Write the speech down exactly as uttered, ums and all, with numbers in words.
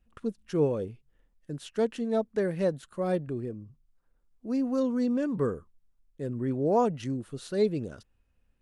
with joy, and stretching up their heads cried to him, "We will remember and reward you for saving us."